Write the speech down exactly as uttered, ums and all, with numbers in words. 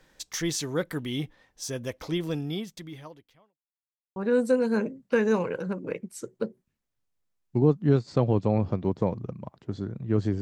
Teresa Rickerby said that Cleveland needs to be held accountable. 我就是真的很对这种人很没辙。不过，因为生活中很多这种人嘛，就是尤其是